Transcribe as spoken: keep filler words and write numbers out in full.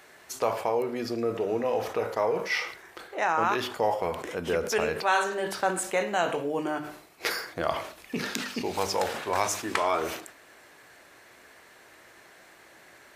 Ist da faul wie so eine Drohne auf der Couch. Ja. Und ich koche in der Zeit. Ich bin quasi eine Transgender-Drohne. Ja, so pass auf, du hast die Wahl.